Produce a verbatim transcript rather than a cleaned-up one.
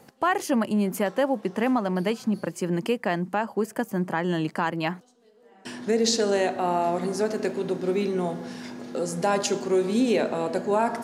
Першими ініціативу підтримали медичні працівники ка ен пе «Хуська центральна лікарня». Вирішили організувати таку добровільну здачу крові, таку акцію.